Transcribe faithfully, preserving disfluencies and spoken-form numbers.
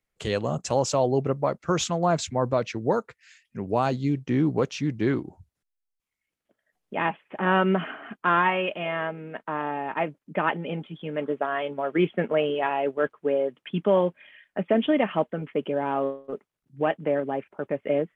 Kayla, tell us all a little bit about your personal life, some more about your work, and why you do what you do. Yes, um, I am, uh, I've gotten into human design more recently. I work with people essentially to help them figure out what their life purpose is.